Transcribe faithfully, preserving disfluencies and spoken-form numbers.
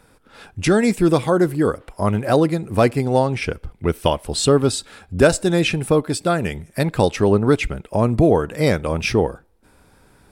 Journey through the heart of Europe on an elegant Viking longship with thoughtful service, destination-focused dining, and cultural enrichment on board and on shore.